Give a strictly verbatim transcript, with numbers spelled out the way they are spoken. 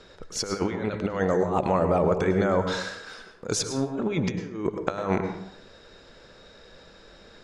so that we end up knowing a lot more about what they know. So what do we do? Um,